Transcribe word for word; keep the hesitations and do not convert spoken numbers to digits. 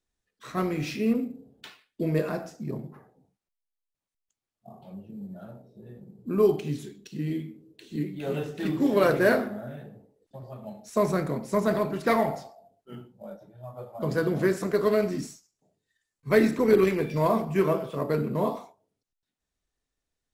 חמישים ומעט יום. לא, כי couvre la terre, cent cinquante. cent cinquante plus quarante. Donc ça nous fait cent quatre-vingt-dix. Vaïskor Elohim et Noach, Dieu se rappelle de Noach.